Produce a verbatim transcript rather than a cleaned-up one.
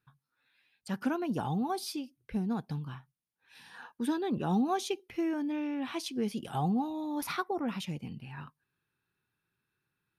자 그러면 영어식 표현은 어떤가? 우선은 영어식 표현을 하시기 위해서 영어 사고를 하셔야 되는데요.